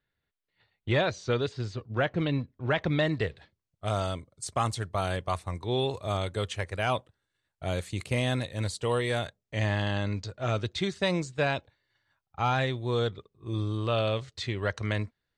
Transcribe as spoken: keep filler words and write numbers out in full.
Yes, so this is recommend recommended, um, sponsored by Bafangul. Uh, go check it out uh, if you can in Astoria. And uh, the two things that I would love to recommend